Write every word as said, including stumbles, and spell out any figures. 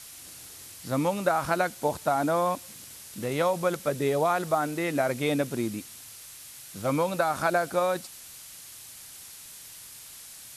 زمونږ دا خلک پښتانه د یو بل په دیوال باندې لرګې نه پرېږدي. زمونږ دا خلک